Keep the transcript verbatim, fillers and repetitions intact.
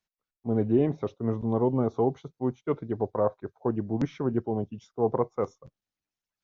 Мы надеемся, что международное сообщество учтет эти поправки в ходе будущего дипломатического процесса.